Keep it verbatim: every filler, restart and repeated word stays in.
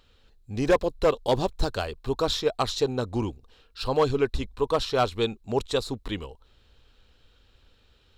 নিরাপত্তার অভাব থাকায় প্রকাশ্যে আসছেন না গুরুং। সময় হলে ঠিক প্রকাশ্যে আসবেন মোর্চা সুপ্রিমো।